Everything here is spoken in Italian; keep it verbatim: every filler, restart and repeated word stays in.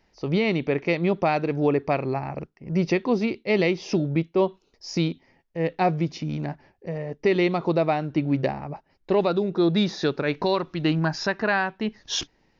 vieni perché mio padre vuole parlarti. Dice così e lei subito si eh, avvicina. Eh, Telemaco davanti guidava. Trova dunque Odisseo tra i corpi dei massacrati,